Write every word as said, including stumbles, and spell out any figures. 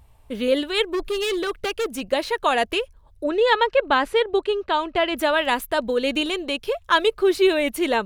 রেলওয়ের বুকিংয়ের লোকটাকে জিজ্ঞাসা করাতে উনি আমাকে বাসের বুকিং কাউন্টারে যাওয়ার রাস্তা বলে দিলেন দেখে আমি খুশি হয়েছিলাম।